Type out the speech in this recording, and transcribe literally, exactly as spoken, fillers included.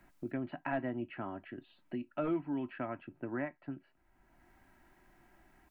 we're going to add any charges. The overall charge of the reactant